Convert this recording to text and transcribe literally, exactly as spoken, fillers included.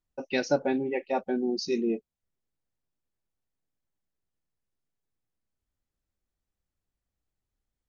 कैसा पहनूं या क्या पहनूं इसीलिए।